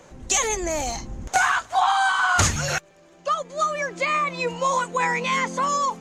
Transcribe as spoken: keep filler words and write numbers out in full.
Get in there! Go blow your dad, you mullet-wearing asshole!